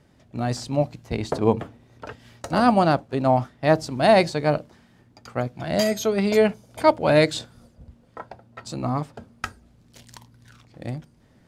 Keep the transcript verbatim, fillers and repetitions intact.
Nice smoky taste to them. Now I'm gonna, you know, add some eggs. I gotta crack my eggs over here. A couple eggs. That's enough. Okay.